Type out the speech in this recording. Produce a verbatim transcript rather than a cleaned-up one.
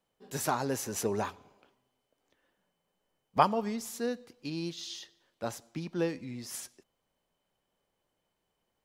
das alles so lang? Was wir wissen, ist, dass die Bibel uns